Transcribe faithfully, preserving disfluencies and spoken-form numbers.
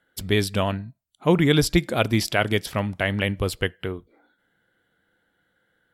based on how realistic are these targets from timeline perspective.